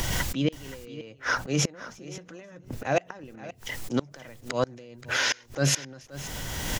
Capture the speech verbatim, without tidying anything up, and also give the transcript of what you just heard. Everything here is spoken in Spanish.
pide que le... Me dice, no, si ese problema, a ver, háblenme. A ver, nunca responden. Entonces, no sé.